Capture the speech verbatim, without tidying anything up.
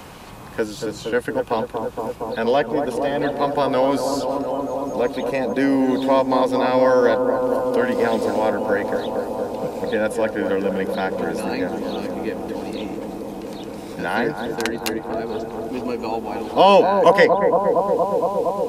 because it's a centrifugal pump, and likely the standard pump on those likely can't do twelve miles an hour at thirty gallons of water per acre. Okay, that's likely their limiting factor. Is the, yeah. I could get twenty-eight. Nine? thirty, thirty-five with my valve wide open. Oh, okay.